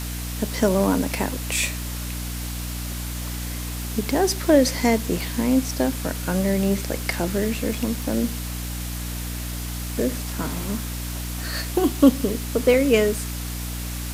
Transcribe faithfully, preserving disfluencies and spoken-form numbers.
a pillow on the couch. He does put his head behind stuff or underneath like covers or something. This time. Well, there he is.